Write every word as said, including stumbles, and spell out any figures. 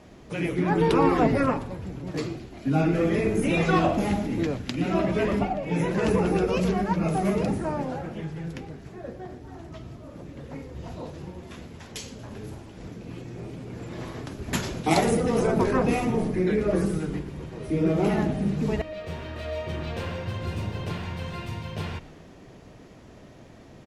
La violencia es a eso nos enfrentamos, queridos ciudadanos.